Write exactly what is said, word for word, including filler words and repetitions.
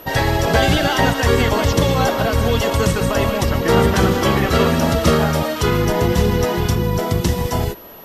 Балерина Анастасия Волочкова разводится со своим мужем.